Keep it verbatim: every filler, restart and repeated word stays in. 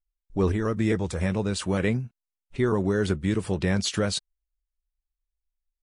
Will Hira be able to handle this wedding? Hira wears a beautiful dance dress.